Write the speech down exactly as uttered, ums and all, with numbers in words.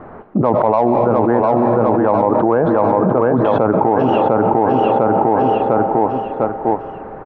del Palau de Noguera, de Noguera al nord-oest, i al nord-oest, Cercós, Cercós, Cercós, Cercós, Cercós.